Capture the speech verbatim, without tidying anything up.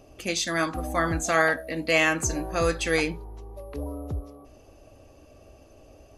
education around performance art and dance and poetry.